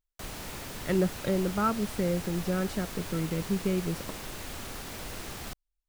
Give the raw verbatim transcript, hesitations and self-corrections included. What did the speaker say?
And the, and the Bible says in John chapter three that he gave his